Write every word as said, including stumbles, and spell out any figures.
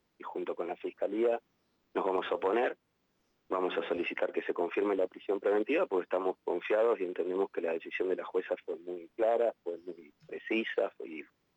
y junto con la Fiscalía nos vamos a oponer, vamos a solicitar que se confirme la prisión preventiva porque estamos confiados y entendemos que la decisión de la jueza fue muy clara, fue muy precisa y